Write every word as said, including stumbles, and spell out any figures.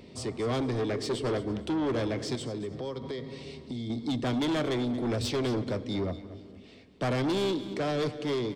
que van desde el acceso a la cultura, el acceso al deporte y, y también la revinculación educativa. Para mí, cada vez que,